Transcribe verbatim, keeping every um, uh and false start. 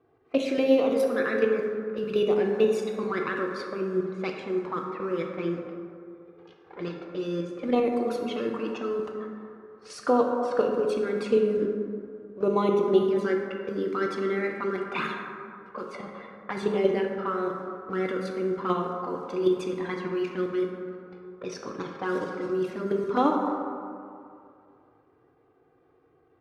Officially, I just want to add in a D V D that I missed from my Adult Swim section, part three, I think. And it is Tim and Eric, awesome show, great job. Scott, Scott four two nine two, reminded me, he was like, the new by Tim and Eric. I'm like, damn, I've got to. As you know, that part, my Adult Swim part, got deleted. I had to refilm it. This got left out of the refilming part.